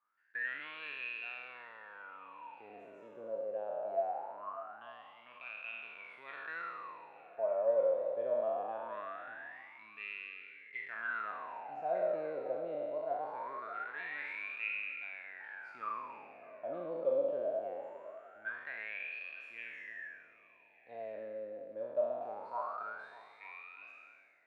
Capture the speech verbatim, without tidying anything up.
pero no desde el lado de psicoterapia, no, no para tanto por suerte, por ahora, espero mantenerme de esta manera. Y sabes que también otra cosa que uso, que por ahí no es una técnica de relajación, a mí me gusta mucho la ciencia, me gusta leer sobre la ciencia, eh, me gustan mucho los astros,